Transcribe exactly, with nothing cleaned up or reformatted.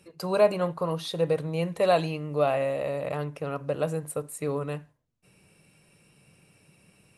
l'avventura di non conoscere per niente la lingua è è anche una bella sensazione.